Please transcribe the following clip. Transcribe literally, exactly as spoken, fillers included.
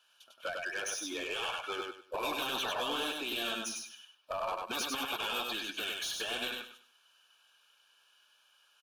In fact, you're going to see a, the low downs are only at the ends. Uh, this methodology has been expanded